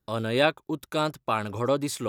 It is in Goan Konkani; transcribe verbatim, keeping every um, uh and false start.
अनयाक उदकांत पाणघोडो दिसलो.